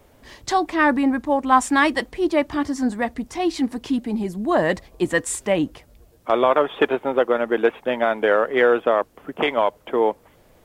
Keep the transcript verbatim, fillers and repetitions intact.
told Caribbean Report last night that P J Patterson's reputation for keeping his word is at stake. A lot of citizens are going to be listening and their ears are pricking up to